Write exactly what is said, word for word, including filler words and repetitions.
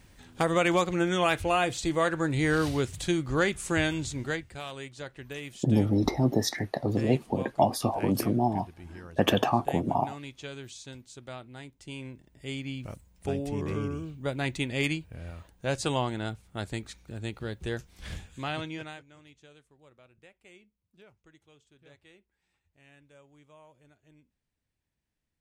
Hi, everybody. Welcome to New Life Live. Steve Arterburn here with two great friends and great colleagues, Doctor Dave Stu. The retail district of Lakewood also holds a mall, the Chautauqua Mall. We've known each other since about nineteen eighty-four. About nineteen eighty. About nineteen eighty? Yeah. That's a long enough, I think, I think right there. Mylan, you and I have known each other for, what, about a decade? Yeah. Pretty close to a yeah. decade. And uh, we've all... And, and